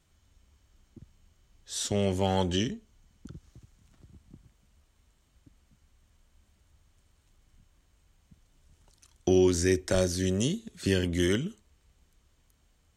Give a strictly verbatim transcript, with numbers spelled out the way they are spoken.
sont vendus aux États-Unis, virgule,